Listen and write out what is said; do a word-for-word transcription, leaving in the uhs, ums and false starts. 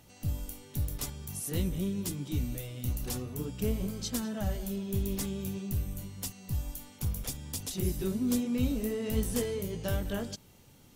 Semhingi me to gencharai Chiduni mi eze data